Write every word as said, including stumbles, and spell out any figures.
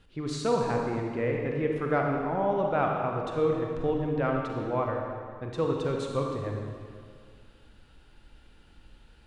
He was so happy and gay that he had forgotten all about how the toad had pulled him down into the water, until the toad spoke to him.